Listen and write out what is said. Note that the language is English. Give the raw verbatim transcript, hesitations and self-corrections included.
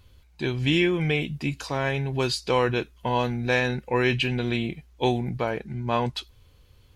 The Viewmate decline was started on land originally owned by Mt.